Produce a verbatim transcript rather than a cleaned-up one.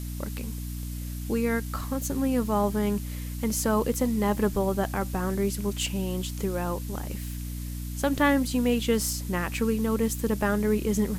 working. We are constantly evolving, and so it's inevitable that our boundaries will change throughout life. Sometimes you may just naturally notice that a boundary isn't